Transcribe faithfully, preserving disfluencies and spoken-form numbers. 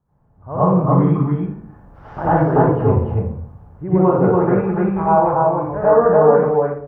Hungry, psycho king. He was a crazy, powerful, terrible boy.